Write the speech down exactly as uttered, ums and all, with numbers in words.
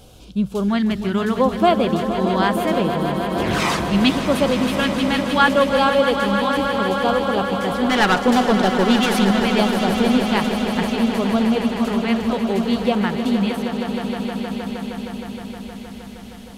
informó el meteorólogo Federico Acevedo. En México se registró el primer cuadro grave de trombosis provocado por la aplicación de la vacuna contra COVID diecinueve de AstraZeneca. Así lo informó el médico Roberto Ovilla Martínez.